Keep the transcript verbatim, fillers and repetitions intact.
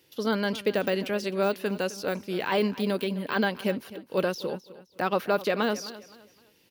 sondern später bei den Jurassic World Filmen, dass irgendwie ein Dino gegen den anderen kämpft oder so. Darauf läuft ja immer das